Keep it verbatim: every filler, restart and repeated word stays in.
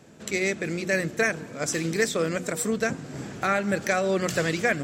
que permitan entrar, hacer ingreso de nuestra fruta al mercado norteamericano.